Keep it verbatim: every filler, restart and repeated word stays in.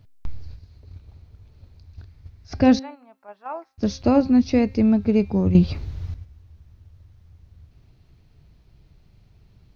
Скажи мне, пожалуйста, что означает имя Григорий?